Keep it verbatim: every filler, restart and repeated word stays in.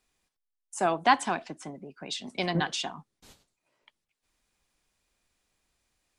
So that's how it fits into the equation in a nutshell.